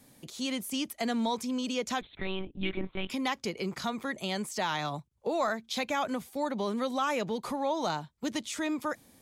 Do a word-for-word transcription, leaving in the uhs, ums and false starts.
heated seats, and a multimedia touchscreen, you can stay connected in comfort and style. Or check out an affordable and reliable Corolla with a trim for